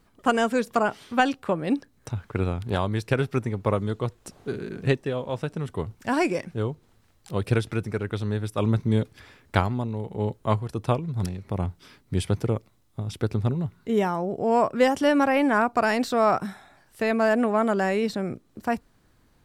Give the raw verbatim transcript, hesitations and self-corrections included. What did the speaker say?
þannig að þú veist bara velkomin. Takk fyrir það. Já, mér finnst kerfisbreytingar bara mjög gott uh, heiti á, á þættinu sko. Já, ekki? Jú, og kerfisbreytingar er eitthvað sem ég finnst almennt mjög gaman og, og áhvert að tala um, þannig ég er bara mjög spenntur að, að spjalla um það núna. Já, og við ætlum að reyna bara eins og þegar maður er nú vanalega í sem þætt